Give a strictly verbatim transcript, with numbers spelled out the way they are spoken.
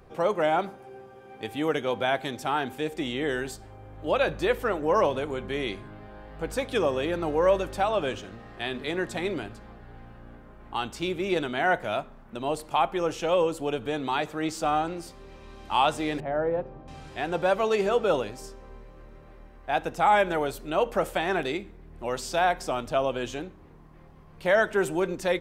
Program, if you were to go back in time fifty years, what a different world it would be, particularly in the world of television and entertainment. On T V in America, the most popular shows would have been My Three Sons, Ozzie and Harriet, and the Beverly Hillbillies. At the time, there was no profanity or sex on television. Characters wouldn't take